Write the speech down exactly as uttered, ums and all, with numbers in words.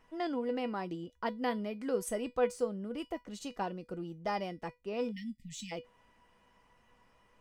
ಮಣ್ಣನ್ ಉಳ್ಮೆ ಮಾಡಿ ಅದ್ನ ನೆಡ್ಲು ಸರಿಪಡ್ಸೋ ನುರಿತ ಕೃಷಿ ಕಾರ್ಮಿಕರು ಇದ್ದಾರೆ ಅಂತ ಕೇಳ್ ನಂಗ್ ಖುಷಿ ಆಯ್ತು.